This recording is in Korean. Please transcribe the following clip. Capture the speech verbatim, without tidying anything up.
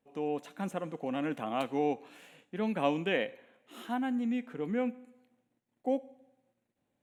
또 착한 사람도 고난을 당하고 이런 가운데 하나님이 그러면 꼭